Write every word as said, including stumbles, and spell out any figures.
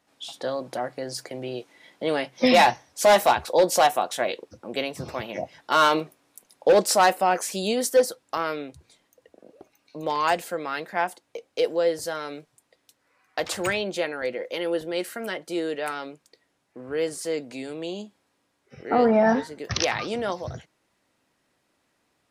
Still dark as can be. Anyway, yeah, Sly Fox, old Sly Fox, right? I'm getting to the point here. Um, old Sly Fox, he used this um mod for Minecraft. It, it was um a terrain generator, and it was made from that dude um Rizigumi. Oh yeah. Rizigumi. Yeah, you know what?